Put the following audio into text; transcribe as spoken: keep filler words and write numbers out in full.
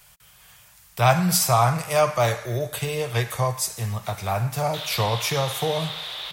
Dann sang er bei O K Records in Atlanta, Georgia vor